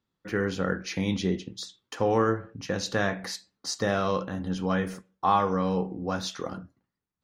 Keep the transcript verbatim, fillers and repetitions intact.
Characters are change agents: Tor, Jestak, Stel, and his wife Aro Westrun.